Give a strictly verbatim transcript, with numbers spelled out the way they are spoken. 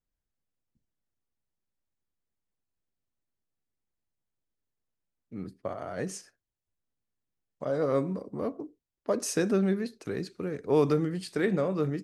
Faz. Vai, ah, ah, Pode ser dois mil e vinte e três por aí. Ou dois mil e vinte e três não,